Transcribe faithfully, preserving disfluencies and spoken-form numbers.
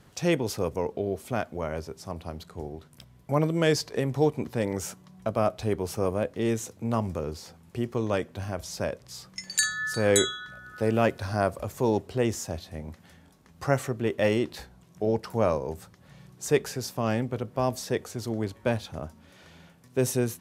Table silver, or flatware as it's sometimes called. One of the most important things about table silver is numbers. People like to have sets. So they like to have a full place setting, preferably eight or twelve. Six is fine, but above six is always better. This is